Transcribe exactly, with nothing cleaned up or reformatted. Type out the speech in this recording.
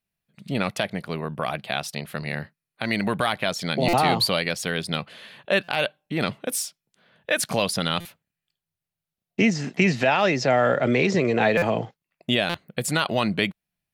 you know, technically we're broadcasting from here. I mean, we're broadcasting on wow. YouTube, so I guess there is no, it, I, you know, it's it's close enough. These these valleys are amazing in Idaho. Yeah, it's not one big